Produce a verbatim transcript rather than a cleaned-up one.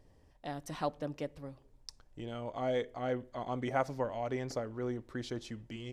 uh, to help them get through. You know, I, I, on behalf of our audience, I really appreciate you being